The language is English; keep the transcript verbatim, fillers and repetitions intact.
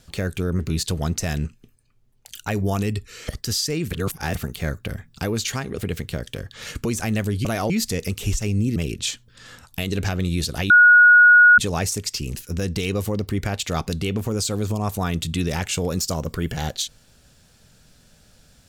character and boost to one ten. I wanted to save it for a different character. I was trying for a different character. Boys, I never used it. I used it in case I needed mage. I ended up having to use it. I used it July sixteenth, the day before the pre-patch dropped, the day before the servers went offline to do the actual install the pre-patch.